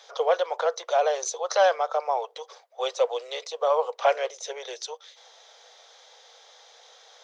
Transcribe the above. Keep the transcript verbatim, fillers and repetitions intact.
Global Democratic Alliance o tla ema ka maoto ho etsa bonnete ba hore phano ya ditshebeletso